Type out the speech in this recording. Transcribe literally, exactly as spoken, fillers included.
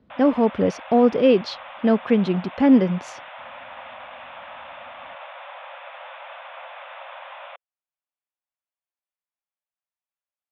no hopeless old age, no cringing dependence.